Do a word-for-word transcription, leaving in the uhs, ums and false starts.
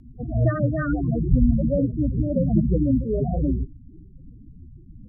家让孩子们认识他的性别。